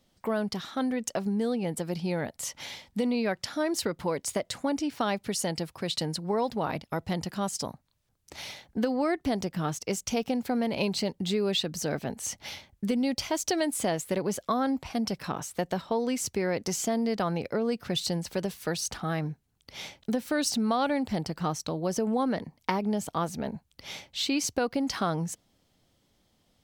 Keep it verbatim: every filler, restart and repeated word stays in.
grown to hundreds of millions of adherents. The New York Times reports that twenty-five percent of Christians worldwide are Pentecostal. The word Pentecost is taken from an ancient Jewish observance. The New Testament says that it was on Pentecost that the Holy Spirit descended on the early Christians for the first time. The first modern Pentecostal was a woman, Agnes Ozman. She spoke in tongues